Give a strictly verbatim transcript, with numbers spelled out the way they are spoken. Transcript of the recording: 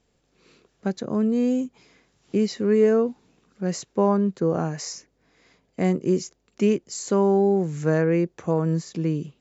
but only Israel responded to us and its did so very promptly